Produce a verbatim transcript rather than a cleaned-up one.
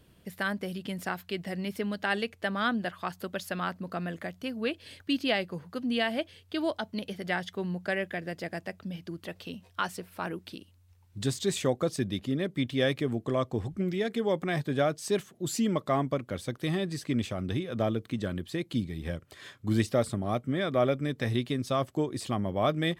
पाकिस्तान तहरीक इंसाफ के धरने से मुतालिक तमाम दरख्वास्तों पर समाअत मुकम्मल करते हुए पीटीआई को हुक्म दिया है कि वो अपने एहतजाज को मुकर्रर करदा जगह तक महदूद रखें। आसिफ फारूकी। जस्टिस शौकत सिद्दीकी ने पीटीआई के वकला को हुक्म दिया कि वो अपना एहतजाज सिर्फ उसी मकाम पर कर सकते हैं जिसकी निशानदही अदालत की जानिब से की गई है। गुज़िश्ता समाअत में अदालत ने तहरीक इंसाफ को इस्लामाबाद में